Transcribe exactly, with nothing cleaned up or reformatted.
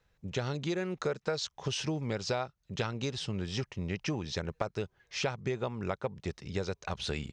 جہانگیرن کٔر تس خسرو مرزا جہانگیر سُنٛد زیُٹھ نیٚچُو زینہِ پتہٕ شاہ بیگم لقب دِتھ یزتھ افضٲیی۔